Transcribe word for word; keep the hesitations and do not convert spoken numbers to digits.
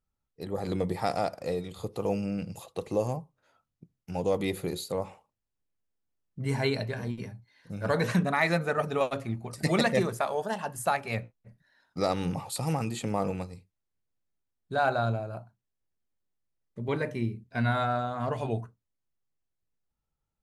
الواحد لما بيحقق الخطة اللي هو مخطط لها، الموضوع بيفرق الصراحة. دي حقيقه، دي حقيقه. مم. الراجل ده انا عايز انزل اروح دلوقتي الكوره. طب بقول لك ايه، بس هو فاتح لحد الساعه كام؟ لا، م- بصراحة ما عنديش المعلومة دي. لا لا لا لا. طب بقول لك ايه، انا هروح بكره.